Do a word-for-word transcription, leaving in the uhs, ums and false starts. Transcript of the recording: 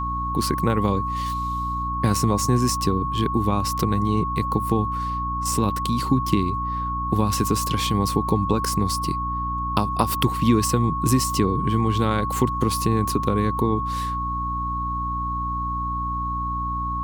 kusek narvali. A já jsem vlastně zjistil, že u vás to není jako o sladký chuti, u vás je to strašně moc o komplexnosti. A, a v tu chvíli jsem zjistil, že možná jak furt prostě něco tady jako